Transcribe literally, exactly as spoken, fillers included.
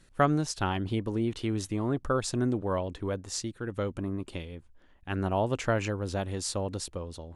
From this time he believed he was the only person in the world who had the secret of opening the cave, and that all the treasure was at his sole disposal.